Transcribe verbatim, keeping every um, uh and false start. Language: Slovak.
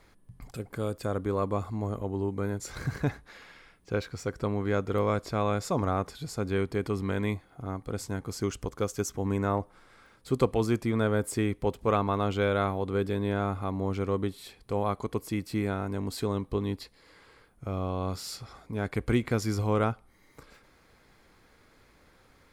Tak ťarbilaba, môj obľúbenec. Ťažko sa k tomu vyjadrovať, ale som rád, že sa dejú tieto zmeny a presne ako si už v podcaste spomínal, sú to pozitívne veci, podpora manažéra, odvedenia a môže robiť to, ako to cíti a nemusí len plniť uh, nejaké príkazy zhora.